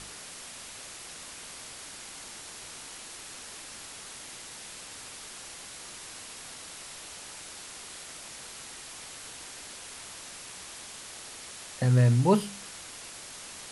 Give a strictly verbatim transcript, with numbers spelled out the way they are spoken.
تمام، بص.